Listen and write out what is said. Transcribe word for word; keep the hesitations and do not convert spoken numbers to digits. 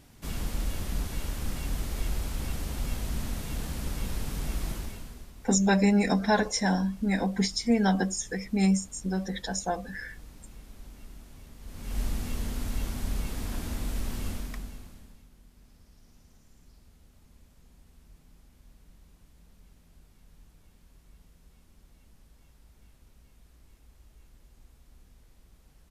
Pozbawieni oparcia, nie opuścili nawet swych miejsc dotychczasowych.